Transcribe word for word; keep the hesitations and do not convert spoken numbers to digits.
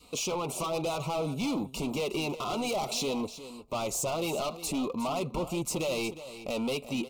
the show and find out how you can get in on the action by signing up to MyBookie today and make the